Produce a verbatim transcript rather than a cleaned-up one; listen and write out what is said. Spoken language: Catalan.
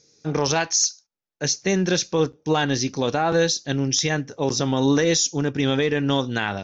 Enrosats, estendres planes i clotades, anunciant als ametllers una primavera no nada.